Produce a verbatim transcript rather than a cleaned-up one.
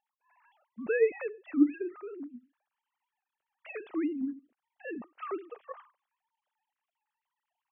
They had two children, Catherine and Christopher.